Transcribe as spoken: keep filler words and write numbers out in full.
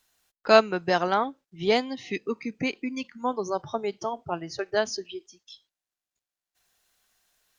Comme Berlin, Vienne fut occupée uniquement dans un premier temps par les soldats soviétiques.